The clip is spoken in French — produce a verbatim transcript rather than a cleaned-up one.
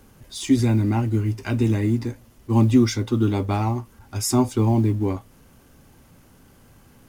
Suzanne Marguerite Adélaïde grandit au château de La Barre, à Saint-Florent-des-Bois.